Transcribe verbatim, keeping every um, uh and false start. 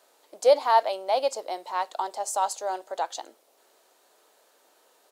did have a negative impact on testosterone production.